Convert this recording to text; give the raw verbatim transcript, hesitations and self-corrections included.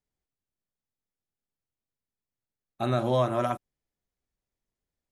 انا هو انا بلعب